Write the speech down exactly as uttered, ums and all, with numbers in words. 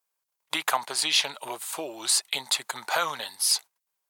Decomposition of a force into components.